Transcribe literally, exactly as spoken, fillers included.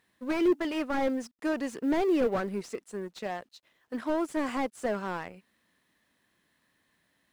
really believe I am as good as many a one who sits in the church and holds her head so high.